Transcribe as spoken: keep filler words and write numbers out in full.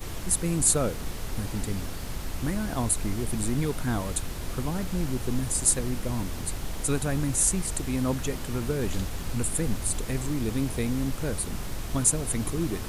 This being so, I continue, may I ask you if it is in your power to provide me with the necessary garments, so that I may cease to be an object of aversion and offence to every living thing and person, myself included?